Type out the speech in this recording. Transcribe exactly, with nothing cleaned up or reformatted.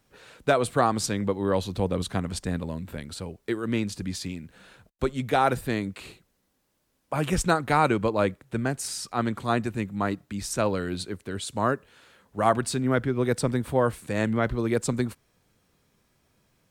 that was promising, but we were also told that was kind of a standalone thing. So it remains to be seen. But you got to think, I guess not got to, but like the Mets, I'm inclined to think might be sellers if they're smart. Robertson, you might be able to get something for. Pham, you might be able to get something for.